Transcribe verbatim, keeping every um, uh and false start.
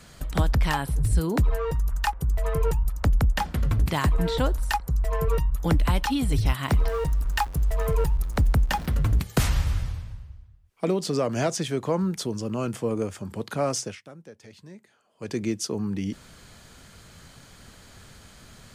Podcast zu Datenschutz und I T-Sicherheit. Hallo zusammen, herzlich willkommen zu unserer neuen Folge vom Podcast Der Stand der Technik. Heute geht es um die